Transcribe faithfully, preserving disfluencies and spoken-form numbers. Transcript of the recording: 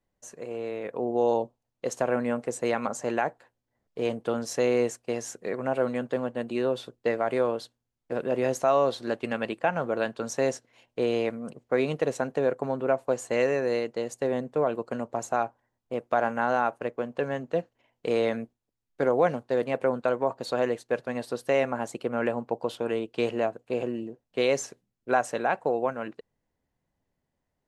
eh, hubo esta reunión que se llama CELAC, entonces, que es eh, una reunión, tengo entendido, s- de varios, de varios estados latinoamericanos, ¿verdad? Entonces, eh, fue bien interesante ver cómo Honduras fue sede de, de este evento, algo que no pasa eh, para nada frecuentemente. Em, pero bueno, te venía a preguntar vos, que sos el experto en estos temas, así que me hables un poco sobre qué es la, qué es el, qué es la CELAC o bueno,